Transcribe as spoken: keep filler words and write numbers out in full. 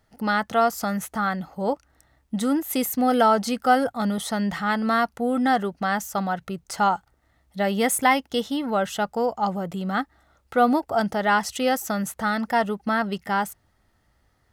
मात्र संस्थान हो जुन सिस्मोलजिकल अनुसन्धानमा पूर्ण रूपमा समर्पित छ र यसलाई केही वर्षको अवधिमा प्रमुख अन्तर्राष्ट्रिय संस्थानका रूपमा विकास